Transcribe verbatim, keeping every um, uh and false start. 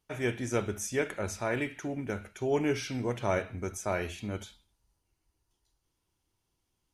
Daher wird dieser Bezirk als Heiligtum der chthonischen Gottheiten bezeichnet.